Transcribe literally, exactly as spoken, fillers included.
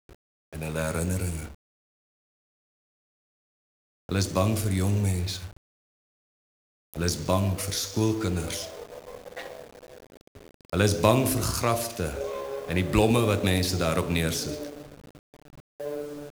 en hulle herinneringe. Hulle is bang vir jong mense. Hulle is bang vir skoolkinders. Hulle is bang vir grafte en die blomme wat mense daarop neersit.